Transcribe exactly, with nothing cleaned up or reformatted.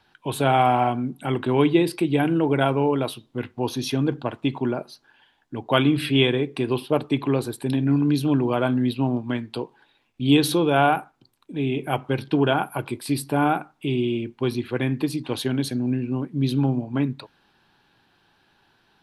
O sea, a lo que voy es que ya han logrado la superposición de partículas, lo cual infiere que dos partículas estén en un mismo lugar al mismo momento y eso da eh, apertura a que exista eh, pues diferentes situaciones en un mismo, mismo momento.